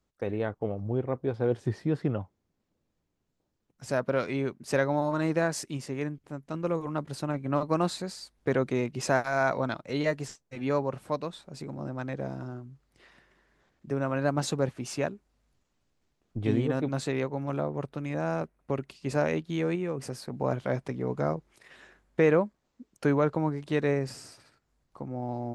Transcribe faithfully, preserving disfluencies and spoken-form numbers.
Sería como muy rápido saber si sí o si no. O sea, pero y será como buena idea s- y seguir intentándolo con una persona que no conoces, pero que quizá, bueno, ella quizá te vio por fotos, así como de manera, de una manera más superficial, Yo y digo no, que, no se dio como la oportunidad, porque quizá X o Y, o quizás se pueda estar equivocado, pero tú igual como que quieres como